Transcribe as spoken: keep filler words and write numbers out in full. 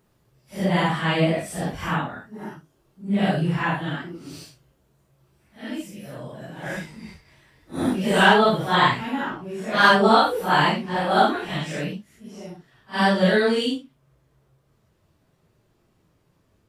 to that highest of power? No. No, you have not. Mm-hmm. That makes me feel a little bit better. Because I love the flag. I know. Me too. I love the flag. I love my country. Me too. I literally